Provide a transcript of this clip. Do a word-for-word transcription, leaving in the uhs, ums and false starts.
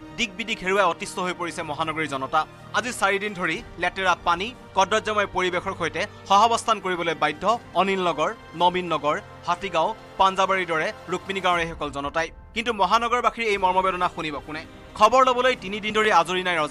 দিক বিদিক হেৰুৱাই অতিষ্ঠ হৈ পৰিছে মহানগৰীৰ জনতা আজি চাৰিদিন ধৰি লেতেৰা পানী কদৰ্যময় পৰিৱেশৰ সৈতে সহাৱস্থান কৰিবলৈ বাধ্য অনিল নগৰ নবীন নগৰ হাতীগাঁও পাঞ্জাবাৰীৰ দৰে ৰুক্মিণী গাঁৱৰ এইসকল জনতাই কিন্তু মহানগৰবাসীৰ এই মৰ্মবেদনা শুনিব কোনে খবৰ ল'বলৈ তিনিদিন ধৰি আজৰি নাই